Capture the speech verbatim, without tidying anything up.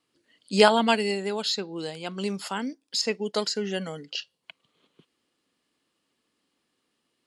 Hi ha la Mare de Déu asseguda i amb l'Infant segut als seus genolls.